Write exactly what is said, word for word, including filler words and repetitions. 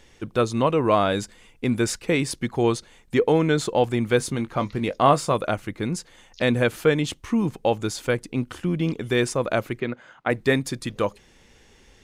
It does not arise in this case because the owners of the investment company are South Africans and have furnished proof of this fact, including their South African identity document.